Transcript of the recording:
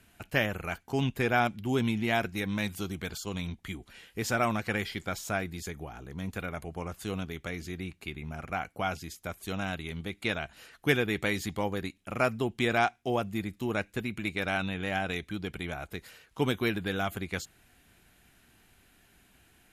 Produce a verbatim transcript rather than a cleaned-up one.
Terra conterà due miliardi e mezzo di persone in più e sarà una crescita assai diseguale. Mentre la popolazione dei paesi ricchi rimarrà quasi stazionaria e invecchierà, quella dei paesi poveri raddoppierà o addirittura triplicherà nelle aree più deprivate, come quelle dell'Africa